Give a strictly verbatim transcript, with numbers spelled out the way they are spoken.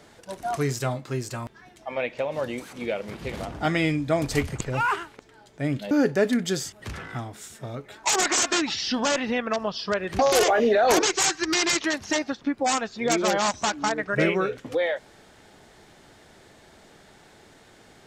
Please don't, please don't. I'm gonna kill him, or do you, you got him? You take him out. I mean, don't take the kill. Thank you. Good, that dude just... Oh, fuck. Oh my god, dude, shredded him and almost shredded me. Oh, I need help. How many times did me and Adrian say there's people on us and you guys are like, oh fuck, find a grenade. Were... Where?